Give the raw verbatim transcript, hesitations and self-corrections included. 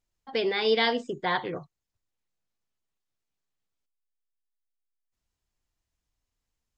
pena ir a visitarlo.